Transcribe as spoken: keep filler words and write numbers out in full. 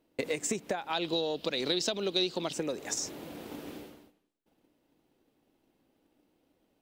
exista algo por ahí. Revisamos lo que dijo Marcelo Díaz.